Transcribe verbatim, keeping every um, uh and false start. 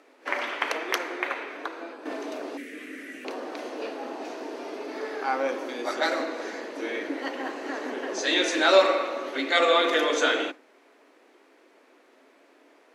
A ver, ¿qué ¿bajaron? Sí. Señor senador Ricardo Ángel Bossani.